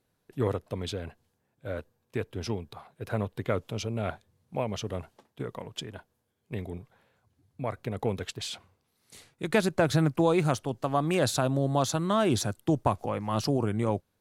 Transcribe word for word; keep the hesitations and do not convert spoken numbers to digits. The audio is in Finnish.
johdattamiseen ää, tiettyyn suuntaan. Että hän otti käyttöönsä nämä maailmansodan työkalut siinä niin kuin markkinakontekstissa. Ja käsittääkseni tuo ihastuttava mies sai muun muassa naiset tupakoimaan suurin joukko